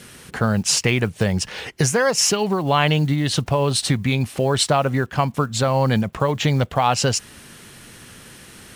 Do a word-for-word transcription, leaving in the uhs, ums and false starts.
current state of things. Is there a silver lining, do you suppose, to being forced out of your comfort zone and approaching the process?